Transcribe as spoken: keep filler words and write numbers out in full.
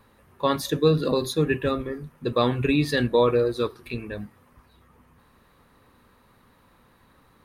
Constables also determined the boundaries and borders of the kingdom.